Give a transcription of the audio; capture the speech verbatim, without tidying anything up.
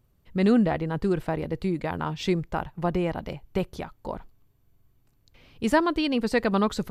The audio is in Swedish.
Men under de naturfärgade tygerna skymtar vadderade täckjackor. I samma tidning försöker man också